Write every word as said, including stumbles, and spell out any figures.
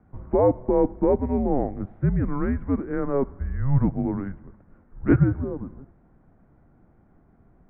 Bob, bob, bobbing along. A simian arrangement and a beautiful arrangement. Red, red, robin.